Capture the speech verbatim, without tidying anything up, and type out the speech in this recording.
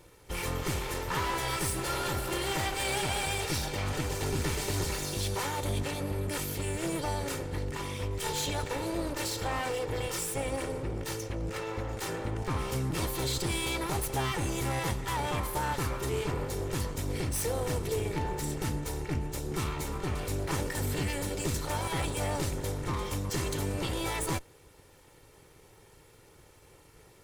Alles nur für dich. Ich bade in Gefühlen, die schier unbeschreiblich sind. Wir verstehen uns beide einfach blind, so blind. Danke für die Treue, die du mir